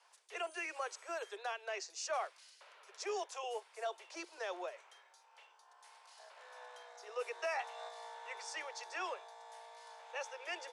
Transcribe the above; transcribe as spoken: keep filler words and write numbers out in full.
They don't do you much good if they're not nice and sharp. The Jewel tool can help you keep them that way. See, look at that. You can see what you're doing. That's the ninja